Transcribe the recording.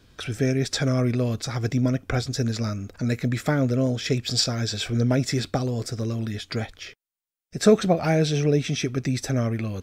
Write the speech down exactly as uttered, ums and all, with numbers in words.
because with various Tanar'ri lords have a demonic presence in his land, and they can be found in all shapes and sizes, from the mightiest Balor to the lowliest Dretch. It talks about Ayaz's relationship with these Tanar'ri lords,